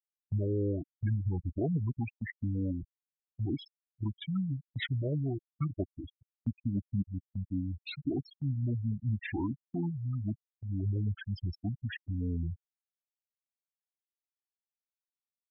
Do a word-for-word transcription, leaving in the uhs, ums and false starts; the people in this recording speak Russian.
Но я не знаю, как вам, мне кажется, что у нас в России еще мало первопроцессов. Такие вот какие-то ситуации много улучшаются, и вот мало учились настолько, что